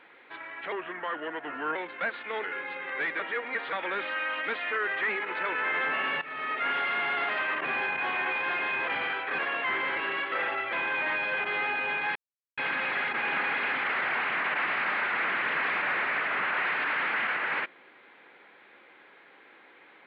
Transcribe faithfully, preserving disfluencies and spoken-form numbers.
Chosen by one of the world's best knowners, the genius novelist, Mister James Hilton.